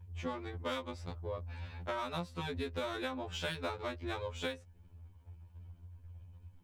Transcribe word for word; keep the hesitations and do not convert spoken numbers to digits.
черных бэбосах, вот. Она стоит где-то лямов шесть, да, давайте лямов шесть.